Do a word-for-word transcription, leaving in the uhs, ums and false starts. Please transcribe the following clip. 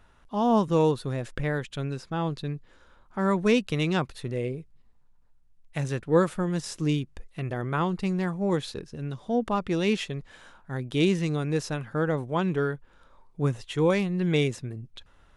All those who have perished on this mountain are awakening up today, as it were from a sleep, and are mounting their horses, and the whole population are gazing on this unheard of wonder with joy and amazement.